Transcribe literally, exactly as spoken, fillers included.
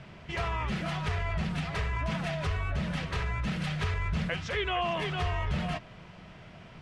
¡El Chino!